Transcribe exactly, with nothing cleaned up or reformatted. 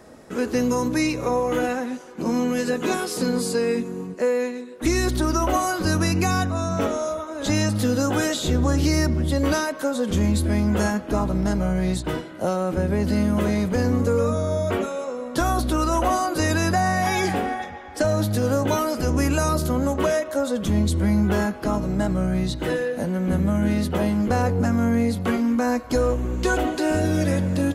Everything gon' be alright. Gonna raise a glass and say, hey. Here's to the ones that we got. Oh. Cheers to the wish you were here but you're not. Cause the drinks bring back all the memories of everything we've been through. Toast to the ones here today. Toast to the ones that we lost on the way. Cause the drinks bring back all the memories. And the memories bring back, memories bring back your do do do do.